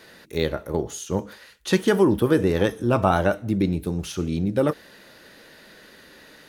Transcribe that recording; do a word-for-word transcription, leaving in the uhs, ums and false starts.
era rosso, c'è chi ha voluto vedere la bara di Benito Mussolini dalla